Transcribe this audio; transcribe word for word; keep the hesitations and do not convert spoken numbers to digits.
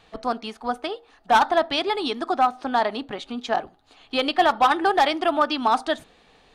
ప్రభుత్వం తీసుకువస్తే దాతల పేర్లను ఎందుకు దాస్తున్నారని ప్రశ్నించారు. ఎన్నికల బాండ్లో నరేంద్ర మోదీ మాస్టర్